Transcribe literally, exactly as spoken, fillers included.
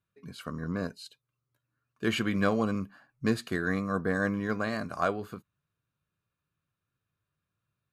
sickness from your midst. There shall be no one miscarrying or barren in your land. I will fulfill